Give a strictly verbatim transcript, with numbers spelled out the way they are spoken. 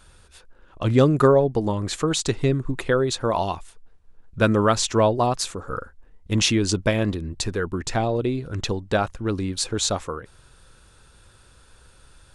A young girl belongs first to him who carries her off. Then the rest draw lots for her, and she is abandoned to their brutality until death relieves her suffering.